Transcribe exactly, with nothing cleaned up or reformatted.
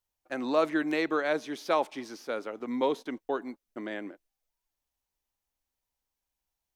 and love your neighbor as yourself, Jesus says, are the most important commandments.